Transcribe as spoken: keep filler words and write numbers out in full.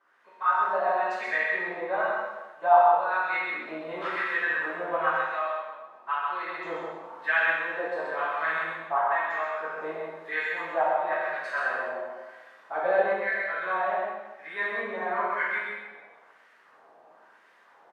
तो पाँच सौ ज़्यादा एमएच की बैटरी मिलेगा। या अगर आप ये इंडियन के रूम बनाते तो आपको ये जो ज़्यादा रेगुलर आप कहीं पार्ट टाइम जॉब करते हैं तो ये फोन आपके लिए अच्छा रहेगा। अगला देखिए, अगला है Realme Nano थर्टी